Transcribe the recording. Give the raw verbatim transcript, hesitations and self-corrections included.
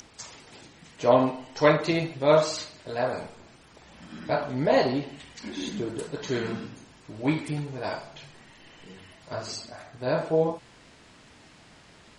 John twenty, verse eleven. But Mary stood at the tomb, weeping without. As therefore